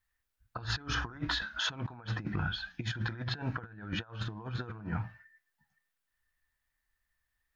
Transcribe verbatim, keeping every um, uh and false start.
Els seus fruits són comestibles i s'utilitzen per alleujar els dolors de ronyó.